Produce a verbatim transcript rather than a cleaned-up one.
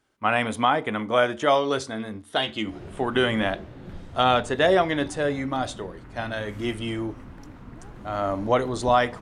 My name is Mike, and I'm glad that y'all are listening, and thank you for doing that. Uh, today I'm going to tell you my story, kind of give you um, what it was like